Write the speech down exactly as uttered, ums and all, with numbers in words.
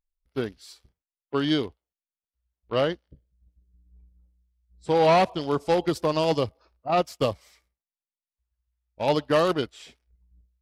things for you, right? So often we're focused on all the bad stuff, all the garbage.